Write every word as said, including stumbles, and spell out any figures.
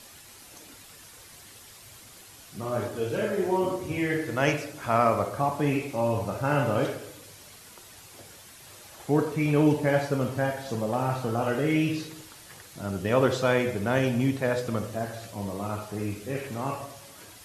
Now, does everyone here tonight have a copy of the handout? fourteen Old Testament texts on the last or latter days, and on the other side, the nine New Testament texts on the last days. If not,